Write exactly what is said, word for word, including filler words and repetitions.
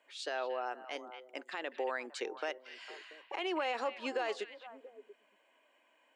So, um, and, and kind of boring too. But anyway, I hope you guys are